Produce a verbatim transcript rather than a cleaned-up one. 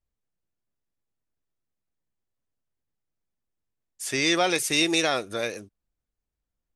Sí, vale, sí, mira,